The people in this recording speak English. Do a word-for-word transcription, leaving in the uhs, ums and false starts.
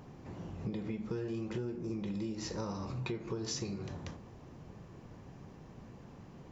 The people included in the list are Kirpal Singh.